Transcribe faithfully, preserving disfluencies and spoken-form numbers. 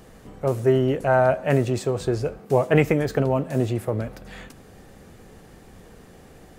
of the uh, energy sources, that, well, anything that's going to want energy from it.